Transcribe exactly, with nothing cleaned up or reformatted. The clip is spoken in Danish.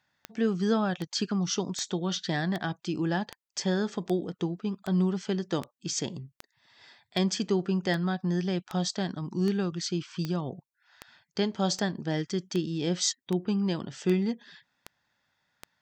blev Hvidovre Atletik og Motions store stjerne Abdi Ulat taget for brug af doping, og nu er der fældet dom i sagen. Antidoping Danmark nedlagde påstand om udelukkelse i fire år. Den påstand valgte D I F's dopingnævn at følge,